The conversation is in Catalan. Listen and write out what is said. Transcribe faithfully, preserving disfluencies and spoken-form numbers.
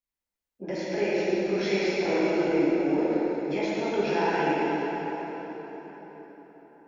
Després d'un procés relativament curt, ja es pot usar a ell.